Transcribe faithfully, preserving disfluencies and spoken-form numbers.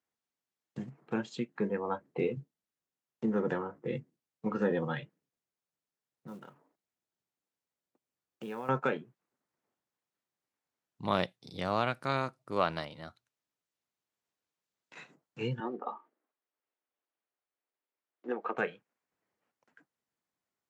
プラスチックでもなくて、金属でもなくて、木材でもない。なんだ。柔らかい？まあ、柔らかくはないな。え、なんだ。でも硬い？